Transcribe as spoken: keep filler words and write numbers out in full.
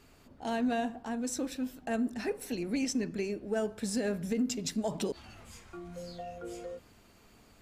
I'm a, I'm a sort of, um, hopefully reasonably well-preserved vintage model.